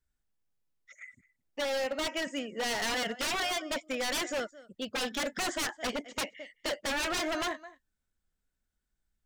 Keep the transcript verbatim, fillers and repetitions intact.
De verdad que sí. A, a ver, yo voy a investigar eso y cualquier cosa, este, te, te voy a llamar.